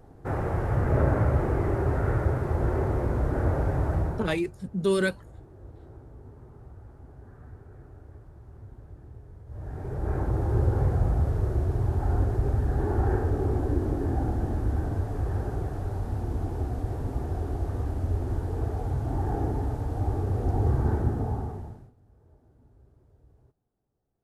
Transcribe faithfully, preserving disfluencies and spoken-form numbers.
طيب دورك.